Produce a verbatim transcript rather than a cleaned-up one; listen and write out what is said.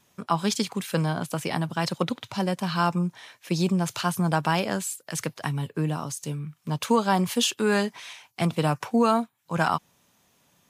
auch richtig gut finde, ist, dass sie eine breite Produktpalette haben, für jeden das Passende dabei ist. Es gibt einmal Öle aus dem naturreinen Fischöl, entweder pur oder auch